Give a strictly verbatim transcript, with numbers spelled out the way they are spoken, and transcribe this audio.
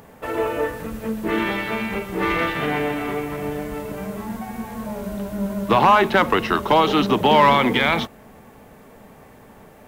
The high temperature causes the boron gas